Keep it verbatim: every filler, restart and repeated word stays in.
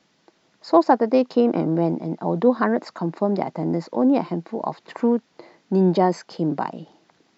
so Saturday came and went and although hundreds confirmed their attendance only A handful of true ninjas came by